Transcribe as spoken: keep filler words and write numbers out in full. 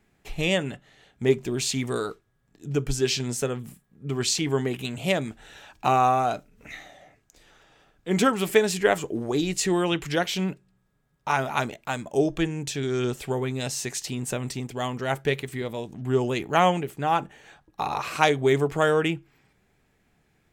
can make the receiver the position instead of the receiver making him. Uh, in terms of fantasy drafts, way too early projection. I, I'm I'm open to throwing a sixteenth, seventeenth round draft pick if you have a real late round. If not, uh, high waiver priority.